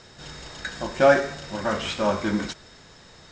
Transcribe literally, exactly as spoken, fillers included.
Okay, we're going to start giving it